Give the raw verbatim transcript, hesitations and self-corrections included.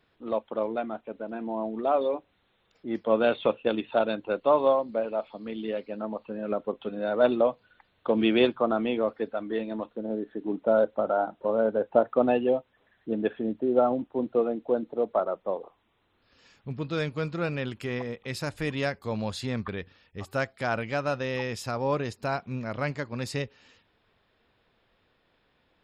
los problemas que tenemos a un lado y poder socializar entre todos, ver a familia que no hemos tenido la oportunidad de verlos, convivir con amigos que también hemos tenido dificultades para poder estar con ellos y, en definitiva, un punto de encuentro para todos. Un punto de encuentro en el que esa feria, como siempre, está cargada de sabor, está arranca con ese